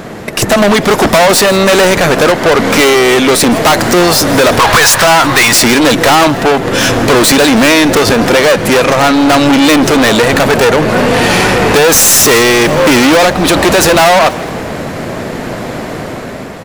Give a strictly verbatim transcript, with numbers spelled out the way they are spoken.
Estamos muy preocupados en el eje cafetero porque los impactos de la propuesta de incidir en el campo, producir alimentos, entrega de tierras andan muy lento en el eje cafetero. Entonces se pidió a la Comisión Quinta del Senado